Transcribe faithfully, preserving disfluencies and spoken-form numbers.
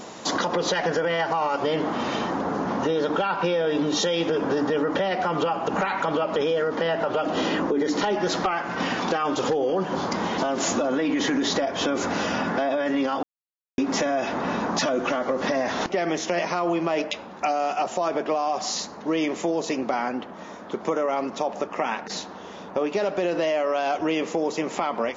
a couple of seconds of air hardening. There's a gap here, you can see that the, the repair comes up, the crack comes up to here, repair comes up. We just take this back down to Horn and uh, lead you through the steps of uh, ending up with uh, toe crack repair. Demonstrate how we make uh, a fiberglass reinforcing band to put around the top of the cracks. So we get a bit of their uh, reinforcing fabric.